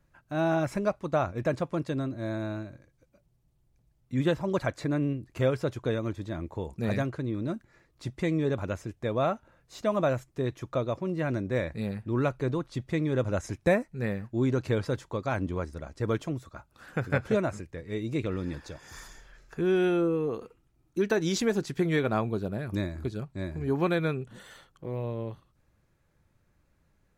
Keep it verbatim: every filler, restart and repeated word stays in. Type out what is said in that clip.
아, 생각보다 일단 첫 번째는 에, 유죄 선고 자체는 계열사 주가 영향을 주지 않고 네. 가장 큰 이유는 집행유예를 받았을 때와 실형을 받았을 때 주가가 혼재하는데 네. 놀랍게도 집행유예를 받았을 때 네. 오히려 계열사 주가가 안 좋아지더라. 재벌 총수가. 그러니까 풀려났을 때. 예, 이게 결론이었죠. 그 일단 이 심에서 집행유예가 나온 거잖아요. 네. 그죠? 네. 그럼 이번에는 어,